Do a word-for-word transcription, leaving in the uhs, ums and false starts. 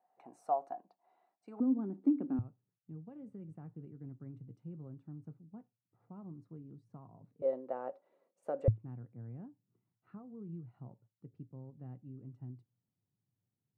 consultant. So you will want to think about, you know, what is it exactly that you're going to bring to the table in terms of what problems will you solve in that subject matter area? How will you help the people that you intend